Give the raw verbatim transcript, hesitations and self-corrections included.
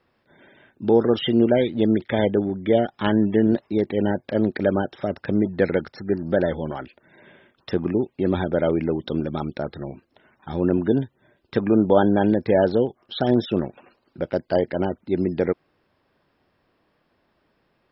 በወረርሽኙ ላይ የሚካሄደው ውጊያ አንድን የጤና ጠንቅ ለማጥፋት ከሚደረግ ትግል በላይ ሆኗል። ትግሉ የማህበራዊ ለውጥም ለማምጣት ነው። አሁንም ግን ትግሉን በዋናነት የያዘው ሳይንሱ ነው። በቀጣይ ቀናት የሚደረግ